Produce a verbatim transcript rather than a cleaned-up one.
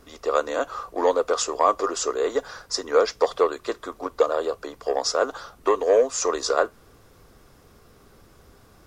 méditerranéen où l'on apercevra un peu le soleil. Ces nuages, porteurs de quelques gouttes dans l'arrière-pays provençal, donneront sur les Alpes